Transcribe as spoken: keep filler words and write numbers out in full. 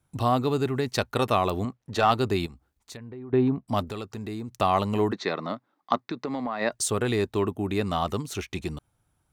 ഭാഗവതരുടെ ചക്രതാളവും ജാഗതെയും ചെണ്ടയുടെയും മദ്ദളത്തിന്റെയും താളങ്ങളോട് ചേർന്ന് അത്യുത്തമമായ സ്വരലയത്തോടുകൂടിയ നാദം സൃഷ്ടിക്കുന്നു.